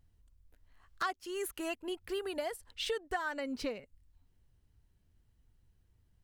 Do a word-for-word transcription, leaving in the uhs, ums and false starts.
આ ચીઝકેકની ક્રીમીનેસ શુદ્ધ આનંદ છે.